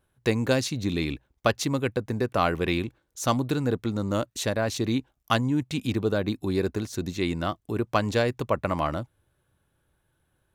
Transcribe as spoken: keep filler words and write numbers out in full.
തെങ്കാശി ജില്ലയിൽ പശ്ചിമഘട്ടത്തിന്റെ താഴ്വരയിൽ സമുദ്രനിരപ്പിൽ നിന്ന് ശരാശരി അഞ്ഞൂറ്റി ഇരുപത് അടി ഉയരത്തിൽ സ്ഥിതി ചെയ്യുന്ന ഒരു പഞ്ചായത്ത് പട്ടണമാണ്.